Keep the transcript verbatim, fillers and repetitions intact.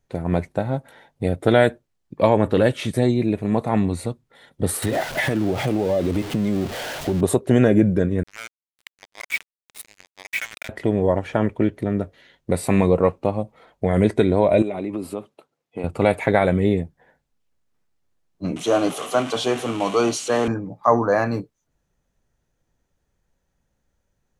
عملتها. هي طلعت، اه ما طلعتش زي اللي في المطعم بالظبط، بس هي حلوه حلوه وعجبتني و- واتبسطت منها جدا يعني. اكل وما بعرفش اعمل كل الكلام ده، بس اما جربتها وعملت اللي هو قال عليه بالظبط، هي طلعت حاجه عالميه. مش يعني ف- فانت شايف الموضوع يستاهل المحاولة يعني؟